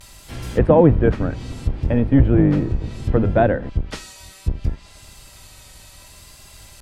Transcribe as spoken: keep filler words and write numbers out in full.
It's always different, and it's usually for the better.